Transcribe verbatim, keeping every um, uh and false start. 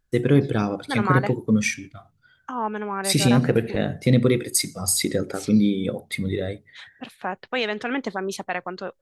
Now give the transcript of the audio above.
E però è brava perché Meno ancora è poco male. conosciuta. Oh, meno male, Sì, sì, Chiara. anche Mm, perché tiene pure i prezzi bassi in realtà, quindi ottimo direi. perfetto. Poi eventualmente fammi sapere quanto